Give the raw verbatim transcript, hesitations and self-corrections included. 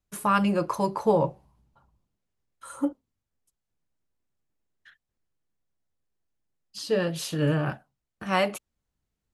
发那个 Coco。确实还挺